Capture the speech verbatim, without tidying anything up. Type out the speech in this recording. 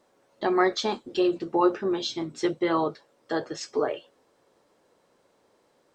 The merchant gave the boy permission to build the display.